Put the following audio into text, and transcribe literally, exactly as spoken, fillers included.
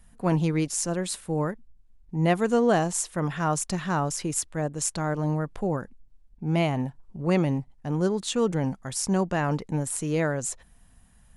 when he reached Sutter's Fort. Nevertheless, from house to house he spread the startling report. Men, women, and little children are snowbound in the Sierras.